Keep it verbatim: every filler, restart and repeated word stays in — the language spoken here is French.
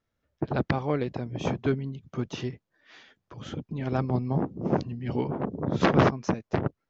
La parole est à Monsieur Dominique Potier, pour soutenir l'amendement numéro soixante-sept.